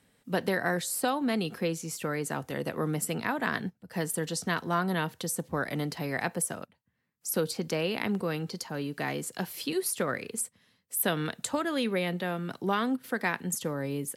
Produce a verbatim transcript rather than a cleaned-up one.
But there are so many crazy stories out there that we're missing out on because they're just not long enough to support an entire episode. So today I'm going to tell you guys a few stories, some totally random, long forgotten stories